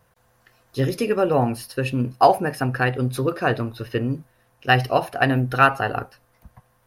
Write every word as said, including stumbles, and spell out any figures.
Die richtige Balance zwischen Aufmerksamkeit und Zurückhaltung zu finden, gleicht oft einem Drahtseilakt.